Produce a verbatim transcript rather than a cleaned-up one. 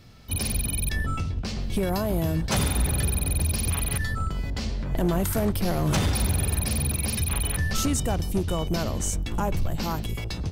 Here I am, and my friend Caroline. She's got a few gold medals. I play hockey.